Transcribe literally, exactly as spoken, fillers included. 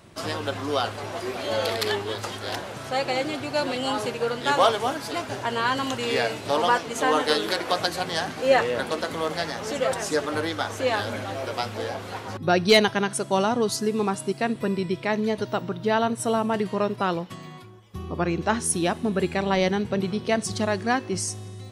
Saya udah duluan. Saya kayaknya juga mengungsi di Gorontalo. Ya, boleh, boleh, silakan. Anak-anak mau di ya, obat di sana. Keluarga juga dikontak sana ya? Iya. Dan kontak keluarganya? Sudah. Siap menerima? Siap. Ya, kita bantu ya. Bagi anak-anak sekolah, Rusli memastikan pendidikannya tetap berjalan selama di Gorontalo. Pemerintah siap memberikan layanan pendidikan secara gratis